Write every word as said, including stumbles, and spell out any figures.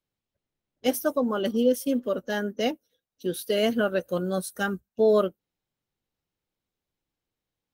Esto, como les digo, es importante que ustedes lo reconozcan porque